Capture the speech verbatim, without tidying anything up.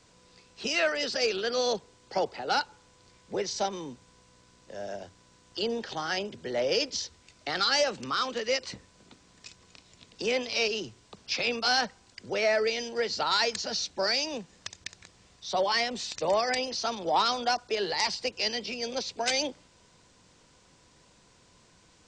Here is a little propeller with some uh, inclined blades, and I have mounted it in a chamber wherein resides a spring. So I am storing some wound-up elastic energy in the spring.